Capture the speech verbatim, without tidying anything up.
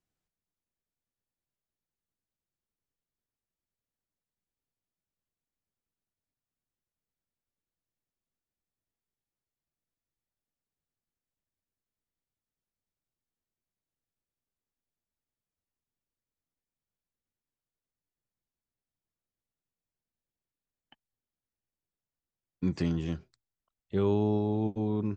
Entendi. Eu